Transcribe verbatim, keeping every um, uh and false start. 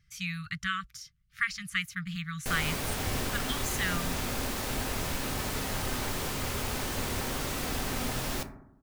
to adopt fresh insights from behavioral science, but also